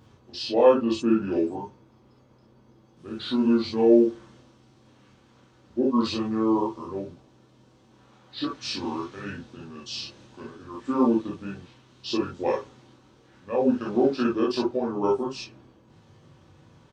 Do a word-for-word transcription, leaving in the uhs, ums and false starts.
We'll slide this baby over. Make sure there's no boogers in there or no chips or anything that's going to interfere with it being sitting flat. Now we can rotate, that's our point of reference.